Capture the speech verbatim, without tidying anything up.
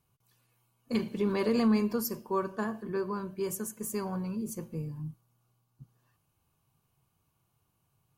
El primer elemento se corta luego en piezas que se unen y se pegan.